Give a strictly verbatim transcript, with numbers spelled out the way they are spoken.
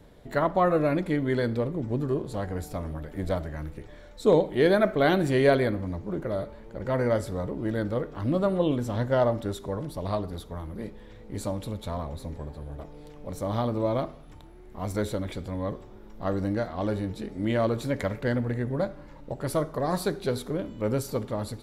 కాపాడడానికి వీలైనంత వరకు బుధుడు సహకరిస్తానమాట ఈ జాతకానికి. సో ఏదైనా ప్లాన్ చేయాలి అనుకున్నప్పుడు ఇక్కడ కర్కాటక రాశి వారు వీలైనంత వరకు అన్నదమ్ములని సహకారం చేసుకోవడం, సలహాలు తీసుకోవడం అనేది ఈ సంవత్సరం చాలా అవసరం పడుతుందన్నమాట. వారి సలహాల ద్వారా ఆశ్లేష నక్షత్రం వారు ఆ విధంగా ఆలోచించి, మీ ఆలోచన కరెక్ట్ అయినప్పటికీ కూడా ఒక్కసారి క్రాస్ చెక్ చేసుకుని, బ్రదర్స్తో క్రాస్ చెక్